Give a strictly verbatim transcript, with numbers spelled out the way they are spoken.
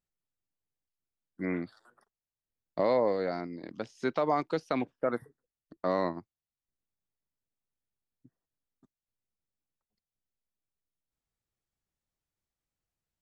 امم. اه يعني بس طبعا قصة مختلفة. اه.